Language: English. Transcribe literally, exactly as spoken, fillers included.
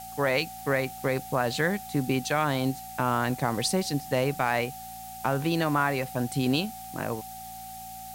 great, great, great pleasure to be joined uh, in conversation today by Alvino Mario Fantini, my